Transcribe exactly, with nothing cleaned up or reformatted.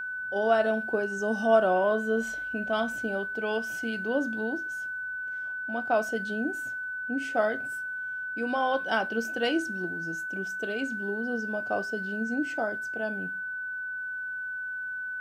ou eram coisas horrorosas. Então, assim, eu trouxe duas blusas, uma calça jeans, um shorts e uma outra... Ah, trouxe três blusas. Trouxe três blusas, uma calça jeans e um shorts pra mim.